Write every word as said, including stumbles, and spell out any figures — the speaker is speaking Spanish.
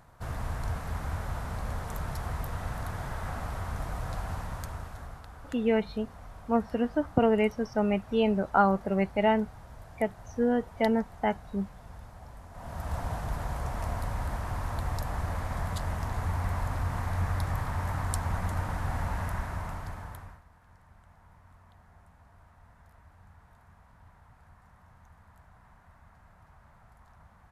Kiyoshi mostró sus progresos sometiendo a otro veterano, Katsuo Yanazaki.